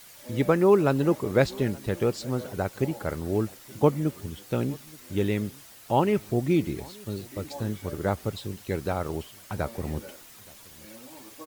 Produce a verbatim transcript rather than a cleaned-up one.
یہِ بنٛیوٚو لندنُک ویسٹ اینڈ تھیٹرس منٛز اداکٲری کرن وول گۄڈٕنیُک ہندوستٲنۍ ییٚلہِ أمۍ آن اے فوگی ڈے یَس منٛز پٲکستٲنۍ فوٹوگرافر سُنٛد کِردار اوس ادا کوٚرمُت۔